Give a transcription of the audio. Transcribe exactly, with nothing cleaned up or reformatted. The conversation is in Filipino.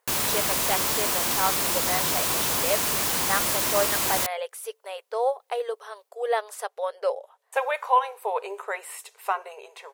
Chief Executive ng Child with Dementia Initiative, na ang sektor ng pananaliksik na ito ay lubhang kulang sa pondo. So we're calling for increased funding into